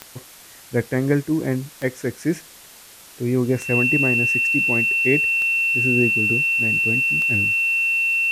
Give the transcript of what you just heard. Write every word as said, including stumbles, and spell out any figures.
rectangle two and x-axis. तो ये हो गया seventy minus sixty point eight, this is equal to nine point two M M.